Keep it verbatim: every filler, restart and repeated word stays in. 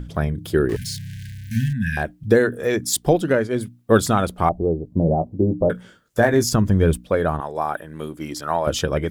plain curious. That there, it's Poltergeist is, or it's not as popular as it's made out to be, but that is something that is played on a lot in movies and all that shit. Like, it,